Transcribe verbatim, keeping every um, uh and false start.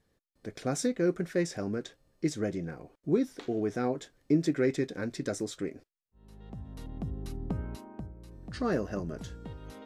The classic open-face helmet is ready now, with or without integrated anti-dazzle screen. Trial helmet.